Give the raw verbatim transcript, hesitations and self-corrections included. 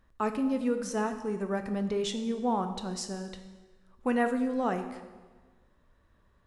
I can give you exactly the recommendation you want, I said. Whenever you like.